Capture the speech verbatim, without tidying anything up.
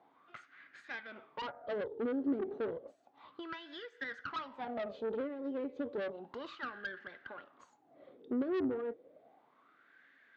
seven, or eight movement points. You may use those coins I mentioned earlier to gain additional movement points. No more